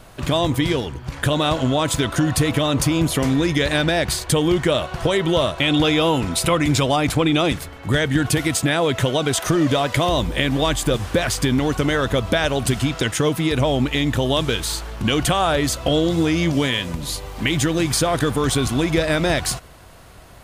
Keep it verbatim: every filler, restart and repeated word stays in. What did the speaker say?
Field. Come out and watch the crew take on teams from Liga M X, Toluca, Puebla, and León starting July twenty-ninth. Grab your tickets now at Columbus Crew dot com and watch the best in North America battle to keep the trophy at home in Columbus. No ties, only wins. Major League Soccer versus Liga M X.